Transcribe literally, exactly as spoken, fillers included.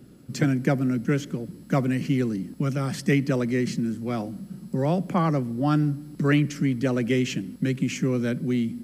Lieutenant Governor Driscoll, Governor Healy, with our state delegation as well. We're all part of one Braintree delegation, making sure that we